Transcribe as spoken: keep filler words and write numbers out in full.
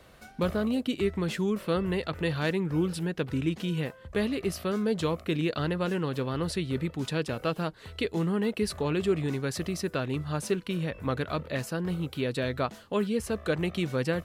बर्तानिया की एक मशहूर फर्म ने अपने हायरिंग रूल्स में तब्दीली की है। पहले इस फर्म में जॉब के लिए आने वाले नौजवानों से ये भी पूछा जाता था कि उन्होंने किस कॉलेज और यूनिवर्सिटी से तालीम हासिल की है, मगर अब ऐसा नहीं किया जाएगा और ये सब करने की वजह